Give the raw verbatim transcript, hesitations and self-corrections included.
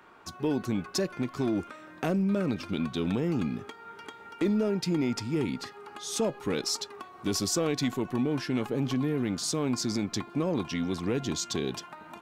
both in technical and management domain. In nineteen eighty-eight, SOPREST, the Society for Promotion of Engineering, Sciences and Technology, was registered.